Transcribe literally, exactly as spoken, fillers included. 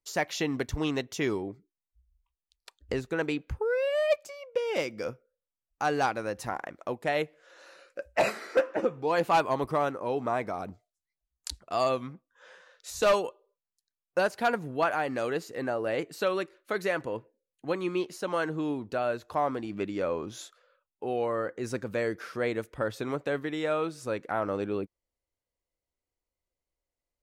section between the two is going to be pretty big a lot of the time, okay? B A five Omicron, oh my god. Um, so that's kind of what I noticed in L A. So, like, for example, when you meet someone who does comedy videos or is, like, a very creative person with their videos, like, I don't know, they do, like,